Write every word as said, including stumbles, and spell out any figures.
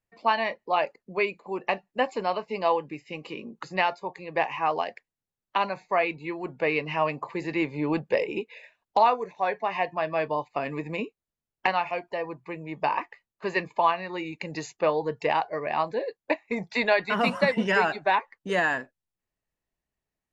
planet, like we could, and that's another thing I would be thinking, because now talking about how like unafraid you would be and how inquisitive you would be, I would hope I had my mobile phone with me, and I hope they would bring me back, because then finally you can dispel the doubt around it. Do you know, do you think oh, they would yeah. bring you back? Yeah.